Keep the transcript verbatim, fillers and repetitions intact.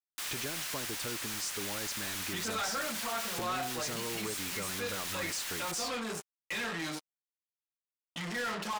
To judge by the tokens the wise man gives because us, I heard him talking a lot, like, are already he's, going he's about like, my streets. On some of his interviews, you hear him talk